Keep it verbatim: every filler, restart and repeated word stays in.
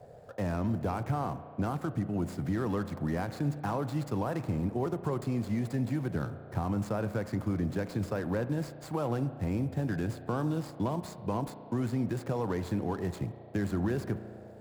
M dot com. Not for people with severe allergic reactions, allergies to lidocaine, or the proteins used in Juvederm. Common side effects include injection site redness, swelling, pain, tenderness, firmness, lumps, bumps, bruising, discoloration, or itching. There's a risk of